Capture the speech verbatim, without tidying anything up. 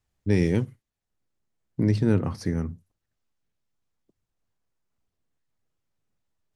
Nee, nicht in den Achtzigern.